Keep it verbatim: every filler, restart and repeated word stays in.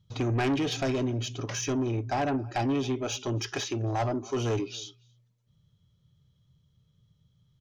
diumenges feien instrucció militar amb canyes i bastons que simulaven fusells.